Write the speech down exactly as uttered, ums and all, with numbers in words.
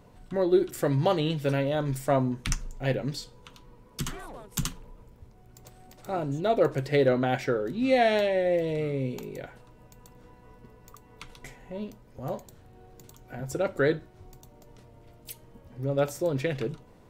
more loot from money than I am from items. Another potato masher. Yay! Okay, well, that's an upgrade. Well, that's still enchanted.